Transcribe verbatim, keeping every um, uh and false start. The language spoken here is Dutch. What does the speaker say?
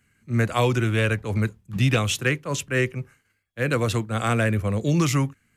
met ouderen werkt of met die dan streektaal spreken. Hè, dat was ook naar aanleiding van een onderzoek.